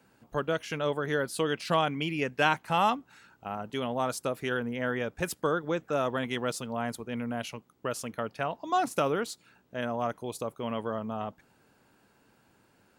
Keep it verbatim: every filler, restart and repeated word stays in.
production over here at Sorgatron Media dot com. Uh, doing a lot of stuff here in the area of Pittsburgh with uh, Renegade Wrestling Alliance, with International Wrestling Cartel, amongst others, and a lot of cool stuff going over on uh,